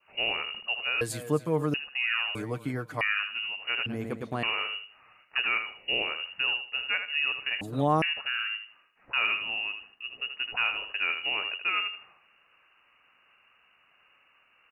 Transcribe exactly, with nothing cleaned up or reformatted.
As you flip over the, you look at your car, make a plan. Long.